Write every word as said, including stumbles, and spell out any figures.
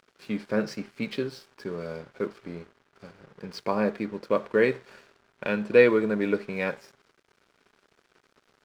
few fancy features to uh, hopefully uh, inspire people to upgrade. And today we're going to be looking at